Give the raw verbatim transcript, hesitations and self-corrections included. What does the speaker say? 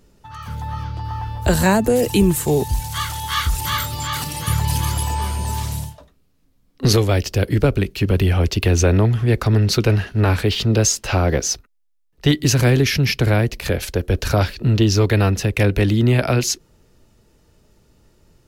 Rabe Info. Soweit der Überblick über die heutige Sendung. Wir kommen zu den Nachrichten des Tages. Die israelischen Streitkräfte betrachten die sogenannte gelbe Linie als